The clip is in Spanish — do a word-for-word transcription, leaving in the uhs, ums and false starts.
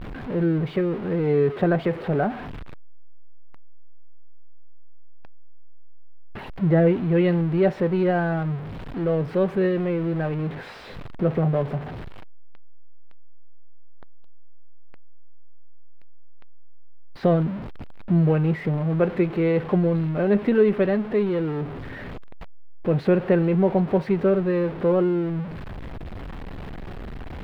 el शिव चला शिफ्ट चला. Ya, y hoy en día serían los dos de Medina Virus los que más me gustan. Son buenísimos. Aparte que es como un, un estilo diferente y el por suerte el mismo compositor de todo el